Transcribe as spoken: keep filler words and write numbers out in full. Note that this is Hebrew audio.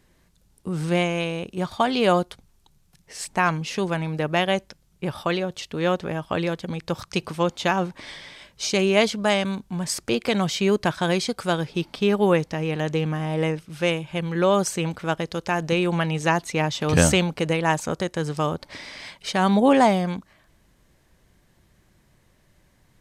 ויכול להיות, סתם, שוב, אני מדברת, יכול להיות שטויות, ויכול להיות שמתוך תקוות שווא, שיש בהם מספיק אנושיות, אחרי שכבר הכירו את הילדים האלה, והם לא עושים כבר את אותה די-הומניזציה, שעושים כן. כדי לעשות את הזוועות, שאמרו להם,